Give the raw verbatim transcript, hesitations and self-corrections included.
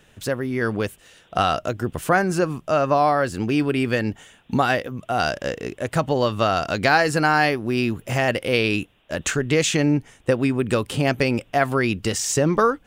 every year with uh, a group of friends of, of ours, and we would even my uh, a couple of uh, guys and I we had a, a tradition that we would go camping every December.